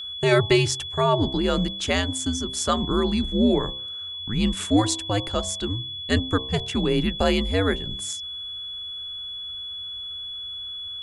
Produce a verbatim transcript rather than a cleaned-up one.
They are based probably on the chances of some early war, reinforced by custom and perpetuated by inheritance.